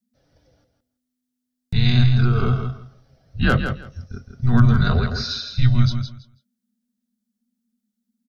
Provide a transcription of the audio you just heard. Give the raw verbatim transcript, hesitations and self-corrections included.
And, uh, yeah, Northern Alex, he was